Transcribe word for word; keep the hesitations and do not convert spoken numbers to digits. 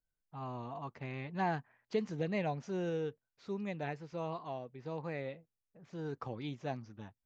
哦，OK，那兼职的内容是书面的，还是说哦，比如说会是口译这样子的？